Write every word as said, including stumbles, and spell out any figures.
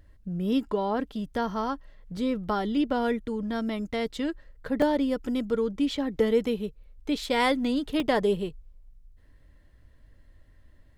में गौर कीता हा जे वालीबाल टूर्नामैंटै च खढारी अपने बरोधी शा डरे दे हे ते शैल नेईं खेढा दे हे।